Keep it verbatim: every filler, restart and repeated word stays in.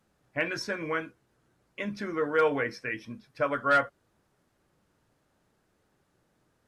Henderson went into the railway station to telegraph